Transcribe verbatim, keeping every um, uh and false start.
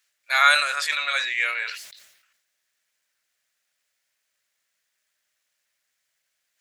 Ah, no, esa sí no me la llegué a ver.